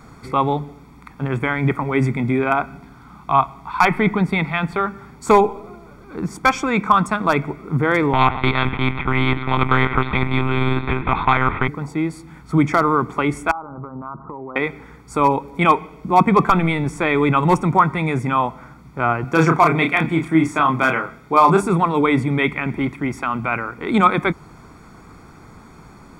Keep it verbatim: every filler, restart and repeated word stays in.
level, and there's varying different ways you can do that. Uh, high frequency enhancer. So especially content like very low M P three is one of the very first things you lose is the higher frequencies. So we try to replace that in a very natural way. So, you know, a lot of people come to me and say, well, you know, the most important thing is, you know, uh, does your product make M P three sound better? Well, this is one of the ways you make M P three sound better. You know, if it